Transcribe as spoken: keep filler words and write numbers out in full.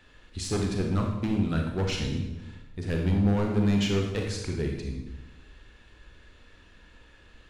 He said it had not been like washing, it had been more in the nature of excavating.